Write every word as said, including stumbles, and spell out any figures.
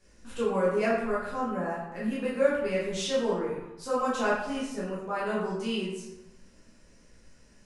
Afterward the Emperor Conrad, and he begirt me of his chivalry, so much I pleased him with my noble deeds.